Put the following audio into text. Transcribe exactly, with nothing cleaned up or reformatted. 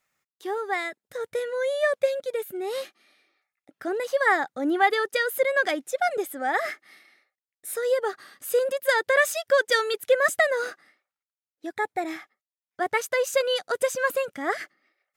今日はとてもいいお天気ですね。こんな日はお庭でお茶をするのが一番ですわ。そういえば先日新しい紅茶を見つけましたの。よかったら私と一緒にお茶しませんか？